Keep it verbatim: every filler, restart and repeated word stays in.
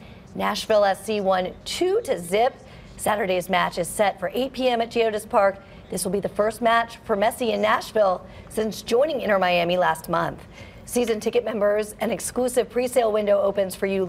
Nashville S C won two to zip. Saturday's match is set for eight p m at Geodis Park. This will be the first match for Messi in Nashville since joining Inter Miami last month. Season ticket members, an exclusive pre-sale window opens for you